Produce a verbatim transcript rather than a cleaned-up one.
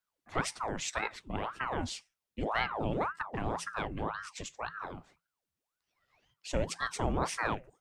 Customer stops by house, you let go let the balance of their noise just run off. So it's not almost like